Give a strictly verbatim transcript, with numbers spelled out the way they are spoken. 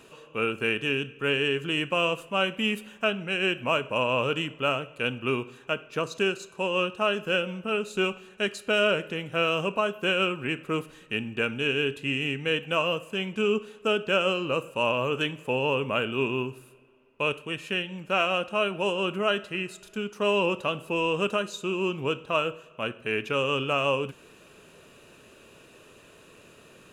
Well, they did bravely buff my beef, and made my body black and blue. At justice court I them pursue, expecting hell by their reproof. Indemnity made nothing do, the del a farthing for my loof. But wishing that I would right east, to trot on foot I soon would tire. My page aloud